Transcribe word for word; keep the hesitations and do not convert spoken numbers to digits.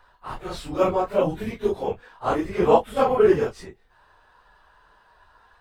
আপনার সুগার মাত্রা অতিরিক্ত কম, আর এদিকে রক্তচাপও বেড়ে যাচ্ছে।